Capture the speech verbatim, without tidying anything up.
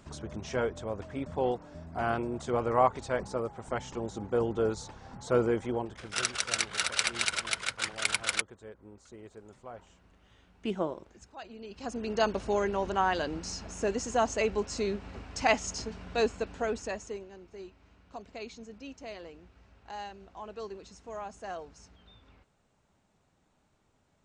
so we can show it to other people and to other architects, other professionals and builders, so that if you want to convince them of the technique, you can come along and have a look at it and see it in the flesh. Behold. It's quite unique, hasn't been done before in Northern Ireland, so this is us able to test both the processing and the complications and detailing um, on a building which is for ourselves.